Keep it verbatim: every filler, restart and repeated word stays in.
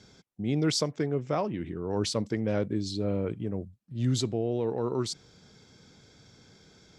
mean there's something of value here, or something that is, uh, you know, usable, or, or, or